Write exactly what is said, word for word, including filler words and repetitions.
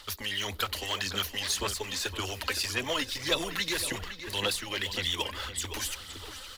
millions quatre-vingt-dix-neuf mille soixante-dix-sept euros précisément et qu'il y a obligation d'en assurer l'équilibre. Ce poste